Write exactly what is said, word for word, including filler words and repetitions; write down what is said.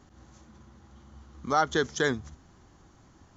Вообще в чем?